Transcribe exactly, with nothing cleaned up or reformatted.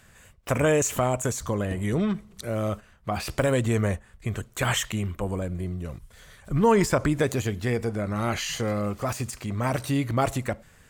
Tres faces collegium vás prevedieme týmto ťažkým povolebným dňom. Mnohí sa pýtate, že kde je teda náš klasický Martík. Martíka